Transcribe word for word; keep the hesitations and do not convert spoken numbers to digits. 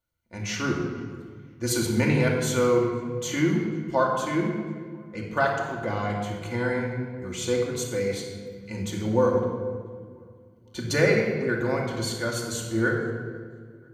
and true. This is mini episode two, part two, a practical guide to carrying your sacred space into the world. Today, we are going to discuss the spirit